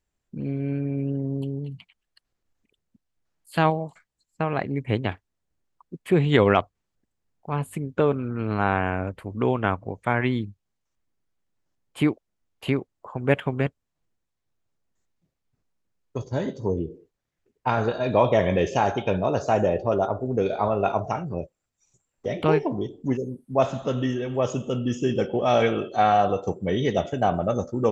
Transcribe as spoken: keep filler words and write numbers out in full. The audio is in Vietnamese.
Ừm, sao sao lại như thế nhỉ? Chưa hiểu lắm. Washington là thủ đô nào của Paris? Chịu, chịu, không biết, không biết. Tôi thấy thôi. À, rõ ràng là đề sai, chỉ cần nói là sai đề thôi là ông cũng được, ông là ông thắng rồi. Chán thế Tôi không biết. Washington đi Washington đê xê là của à, à, là thuộc Mỹ hay làm thế nào mà nó là thủ đô